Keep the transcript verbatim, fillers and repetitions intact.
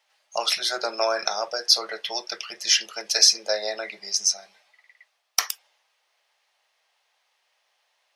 Auslöser der neuen Arbeit soll der Tod der britischen Prinzessin Diana gewesen sein.